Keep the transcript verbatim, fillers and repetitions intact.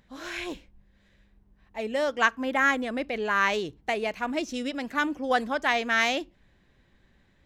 โอ้ยไอ้เลิกรักไม่ได้เนี่ยไม่เป็นไรแต่อย่าทำให้ชีวิตมันคล่ำครวญเข้าใจไหม